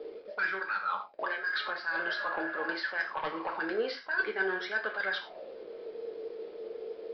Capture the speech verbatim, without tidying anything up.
La jornada. Volem expressar el nostre compromís ferm amb la lluita feminista i denunciar totes les